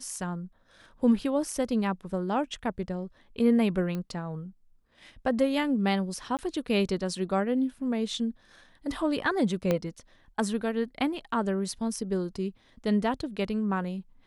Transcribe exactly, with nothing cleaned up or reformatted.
son, whom he was setting up with a large capital in a neighboring town. But the young man was half-educated as regarded information and wholly uneducated as regarded any other responsibility than that of getting money,